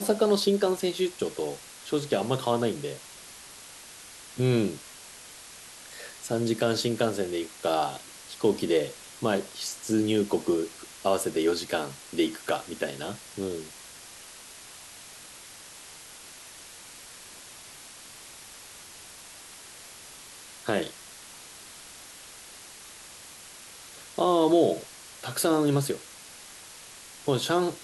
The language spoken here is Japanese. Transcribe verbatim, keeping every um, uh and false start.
大阪の新幹線出張と正直あんま変わらないんで、うん。さんじかん新幹線で行くか、飛行機で、まあ、出入国合わせてよじかんで行くか、みたいな。うん。はい。ああ、もう、たくさんいますよ。もう上